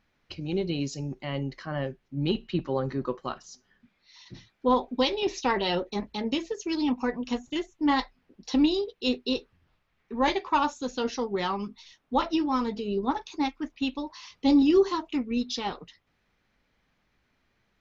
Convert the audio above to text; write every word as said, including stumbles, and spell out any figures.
communities and, and kind of meet people on Google plus? Well, when you start out, and, and this is really important because this, met, to me, it, it right across the social realm, what you want to do, you want to connect with people, then you have to reach out.